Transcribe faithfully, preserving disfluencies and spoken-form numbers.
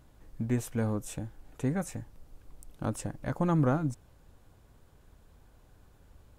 Display হচ্ছে, ঠিক আছে। আচ্ছা, এখন আমরা